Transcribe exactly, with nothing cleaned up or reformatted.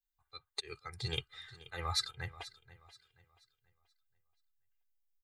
っていう感じになりますかね。